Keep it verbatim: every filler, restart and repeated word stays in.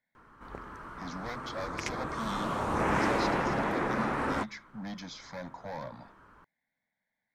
His works are the Philippine Festa Philippine H. Regis Francorum.